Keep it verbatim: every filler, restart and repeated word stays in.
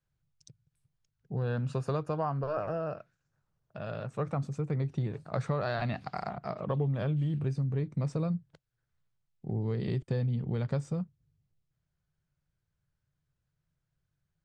ومسلسلات طبعا بقى. آه، اتفرجت على مسلسلات أجنبية كتير، أشهر يعني أقربهم لقلبي بريزون بريك مثلا. وإيه تاني؟ ولا كاسا.